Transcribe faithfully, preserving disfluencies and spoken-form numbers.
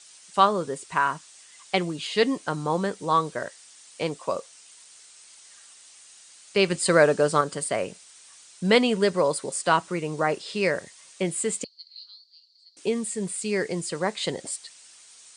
follow this path, and we shouldn't a moment longer, end quote. David Sirota goes on to say, many liberals will stop reading right here, insisting that Hawley is an insincere insurrectionist.